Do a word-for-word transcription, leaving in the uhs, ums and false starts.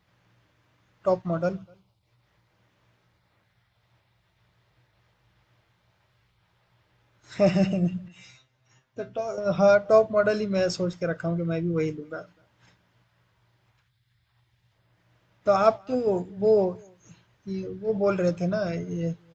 Top model, तो टॉ- हाँ top model ही मैं सोच के रखा हूँ कि मैं भी वही लूंगा। तो आप तो वो ये वो बोल रहे थे ना, ये